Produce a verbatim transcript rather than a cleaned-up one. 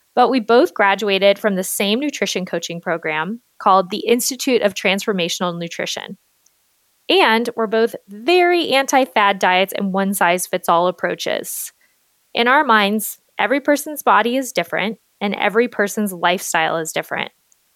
But we both graduated from the same nutrition coaching program called the Institute of Transformational Nutrition. And we're both very anti-fad diets and one-size-fits-all approaches. In our minds, every person's body is different and every person's lifestyle is different.